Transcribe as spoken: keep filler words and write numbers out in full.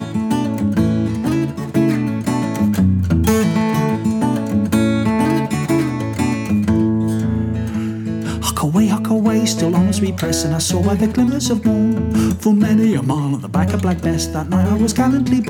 Huckaway, Huckaway, still on as we press, and I saw by the glimmers of morn full many a mile on the back of Black Bess that night I was gallantly born.